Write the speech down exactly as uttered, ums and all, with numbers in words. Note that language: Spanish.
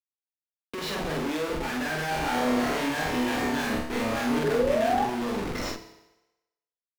Ella perdió a Lara Arocena en la final, pero ganó el campeonato de dobles.